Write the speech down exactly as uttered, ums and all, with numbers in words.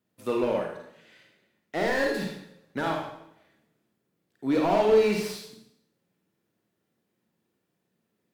the Lord. And now, we always